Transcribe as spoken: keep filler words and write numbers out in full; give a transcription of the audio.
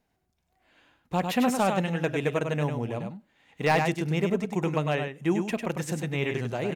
ഭക്ഷണ സാധനങ്ങളുടെ വിലവർധനവ് മൂലം രാജ്യത്ത് നിരവധി കുടുംബങ്ങൾ രൂക്ഷ പ്രതിസന്ധി നേരിടുന്നതായി